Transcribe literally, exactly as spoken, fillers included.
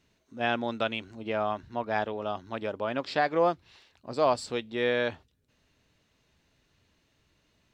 elmondani ugye a magáról a magyar bajnokságról, az az, hogy